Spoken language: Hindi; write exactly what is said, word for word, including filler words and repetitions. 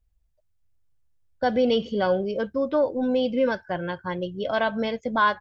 कभी नहीं खिलाऊंगी, और तू तो उम्मीद भी मत करना खाने की। और अब मेरे से बात